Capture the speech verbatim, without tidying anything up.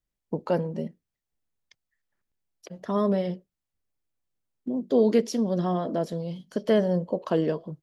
못 갔는데. 다음에 뭐 또 오겠지 뭐 나 나중에. 그때는 꼭 가려고.